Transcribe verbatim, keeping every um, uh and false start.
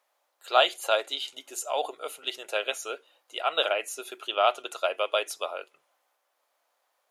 Gleichzeitig liegt es auch im öffentlichen Interesse, die Anreize für private Betreiber beizubehalten.